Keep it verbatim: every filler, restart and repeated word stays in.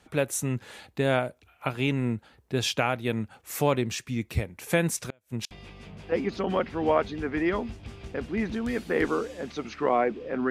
Plätzen der Arenen, des Stadien vor dem Spiel kennt. Fans treffen. Thank you so much for watching the video and please do me a favor and subscribe and